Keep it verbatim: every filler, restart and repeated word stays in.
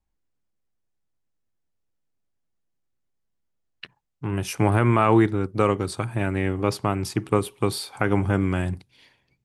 مش مهمة أوي للدرجة، صح؟ يعني بسمع إن سي بلس بلس حاجة مهمة يعني.